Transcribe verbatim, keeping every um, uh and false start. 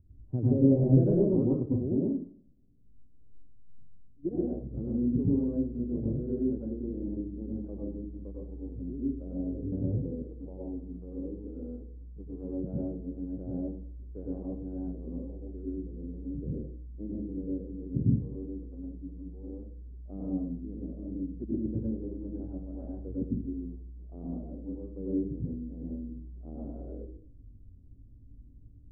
Have they has that ever worked before? Yes. I mean, civil rights has been very effective in, in implementing some structural changes. Uh, you have the, the Falls and Crows, the Civil Rights Act, the Rights Act, Fair Housing Act, a whole series of things that into the immigration code that I mentioned before. Um, you know, I mean, to the extent that women have more access to uh, workplace and, and uh,